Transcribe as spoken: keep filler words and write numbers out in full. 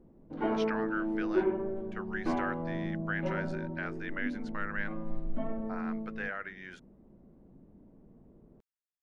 a stronger villain to restart the franchise as the Amazing Spider-Man, um, but they already used